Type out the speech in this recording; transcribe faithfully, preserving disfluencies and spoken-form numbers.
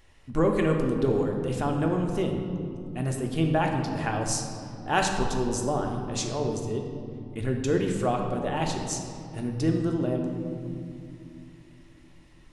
Broken open the door, they found no one within, and as they came back into the house, Ashputtel was lying, as she always did, in her dirty frock by the ashes, and her dim little lamp